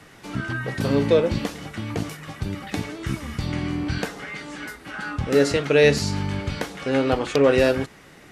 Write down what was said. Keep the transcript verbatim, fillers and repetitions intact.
los productores. La idea siempre es tener la mayor variedad de música.